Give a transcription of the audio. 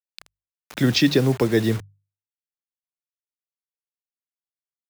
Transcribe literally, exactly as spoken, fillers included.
включите ну погоди